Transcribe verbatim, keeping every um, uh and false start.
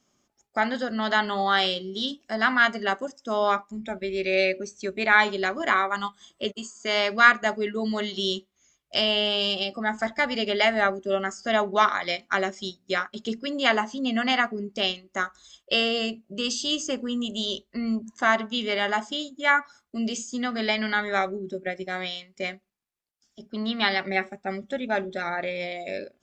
Quando tornò da Noa Ellie, eh, la madre la portò appunto a vedere questi operai che lavoravano e disse: Guarda quell'uomo lì. E come a far capire che lei aveva avuto una storia uguale alla figlia e che quindi alla fine non era contenta e decise quindi di mm, far vivere alla figlia un destino che lei non aveva avuto praticamente. E quindi mi ha, mi ha fatta molto rivalutare